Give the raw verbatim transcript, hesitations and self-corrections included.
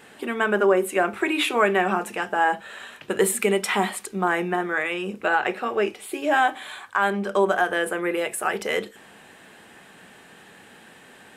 I can remember the way to go. I'm pretty sure I know how to get there, but this is going to test my memory. But I can't wait to see her and all the others. I'm really excited.